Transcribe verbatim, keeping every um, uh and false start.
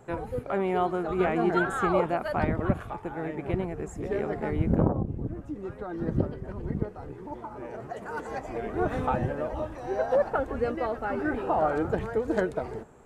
I mean, although, yeah, you didn't see any of that fire at the very beginning of this video, but there you go.